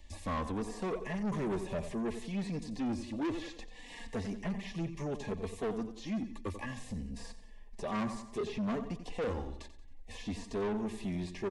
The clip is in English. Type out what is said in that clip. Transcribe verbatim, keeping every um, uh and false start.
His father was so angry with her for refusing to do as he wished that he actually brought her before the Duke of Athens to ask that she might be killed if she still refused to